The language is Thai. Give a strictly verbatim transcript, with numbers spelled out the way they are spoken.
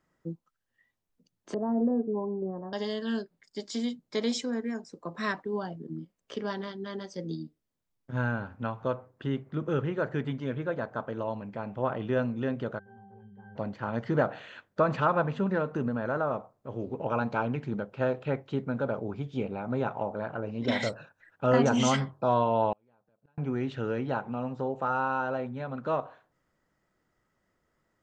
จะได้เลิกงวงเงียแล้วก็จะได้เลิกจะจะจะได้ช่วยเรื่องสุขภาพด้วยแบบนี้คิดว่าน่าน่าน่าจะดีอ่าเนาะก็พี่รูปเออพี่ก็คือจริงๆอะพี่ก็อยากกลับไปลองเหมือนกันเพราะว่าไอ้เรื่องเรื่องเกี่ยวกับตอนเช้าเนี่ยคือแบบตอนเช้ามันเป็นช่วงที่เราตื่นใหม่ๆแล้วเราแบบโอ้โหออกกำลังกายนึกถึงแบบแค่แค่คิดมันก็แบบโอ้ขี้เกียจแล้วไม่อยากออกแล้วอะไรเงี้ยอยากแบบเออใช่อยากนอนใช่ใช่ต่อนั่งอยู่เฉยๆอยากนอนลงโซฟาอะไรเงี้ยมันก็